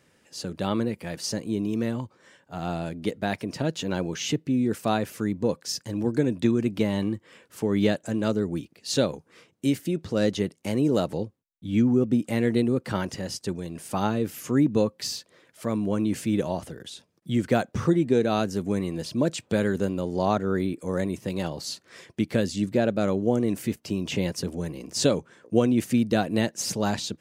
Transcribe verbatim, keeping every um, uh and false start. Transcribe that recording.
So, Dominic, I've sent you an email. Uh, get back in touch, and I will ship you your five free books. And we're going to do it again for yet another week. So, if you pledge at any level, you will be entered into a contest to win five free books from One You Feed authors. You've got pretty good odds of winning this, much better than the lottery or anything else, because you've got about a one in fifteen chance of winning. So, one you feed dot net slash